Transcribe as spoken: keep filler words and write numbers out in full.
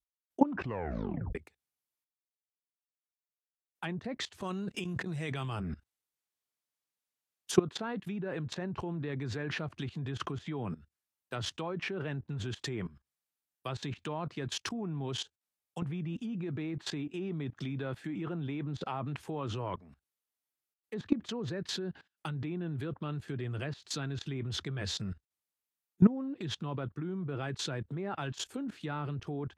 Unklar. Ein Text von Inken Hägermann. Zurzeit wieder im Zentrum der gesellschaftlichen Diskussion. Das deutsche Rentensystem. Was sich dort jetzt tun muss und wie die I G B C E-Mitglieder für ihren Lebensabend vorsorgen. Es gibt so Sätze, an denen wird man für den Rest seines Lebens gemessen. Nun ist Norbert Blüm bereits seit mehr als fünf Jahren tot